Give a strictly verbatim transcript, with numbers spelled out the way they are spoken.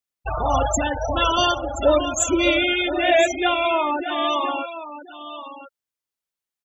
تا چشمم خورشید جانان